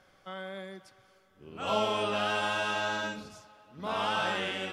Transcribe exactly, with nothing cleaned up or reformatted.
Lowlands, my